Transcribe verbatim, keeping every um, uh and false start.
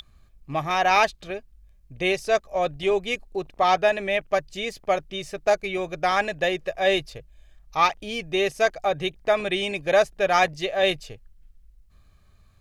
महाराष्ट्र, देशक औद्योगिक उत्पादनमे पच्चीस प्रतिशतक योगदान दैत अछि आ ई देशक अधिकतम ऋणग्रस्त राज्य अछि।